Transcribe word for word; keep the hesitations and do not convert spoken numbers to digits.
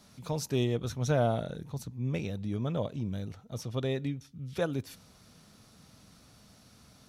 konstig, vad ska man säga, konstigt medium ändå, e-mail. Alltså för det är, det är väldigt